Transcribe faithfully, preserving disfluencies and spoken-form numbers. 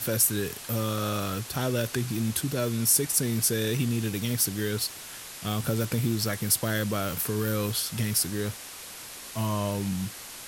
manifested it. Uh, Tyler, I think in two thousand sixteen said he needed a Gangsta Grills because uh, I think he was like inspired by Pharrell's Gangsta Grill. Um,